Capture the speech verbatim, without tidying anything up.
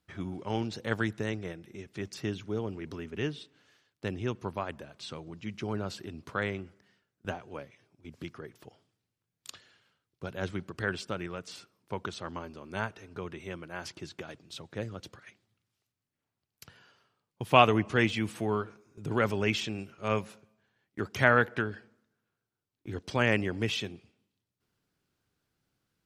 who owns everything, and if it's his will, and we believe it is, then he'll provide that. So would you join us in praying that way? We'd be grateful. But as we prepare to study, let's focus our minds on that and go to him and ask his guidance, okay? Let's pray. Well, Father, we praise you for the revelation of your character, your plan, your mission.